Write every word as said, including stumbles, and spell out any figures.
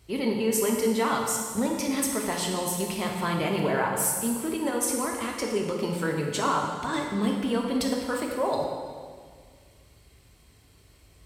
You didn't use LinkedIn Jobs. LinkedIn has professionals you can't find anywhere else, including those who aren't actively looking for a new job, but might be open to the perfect role.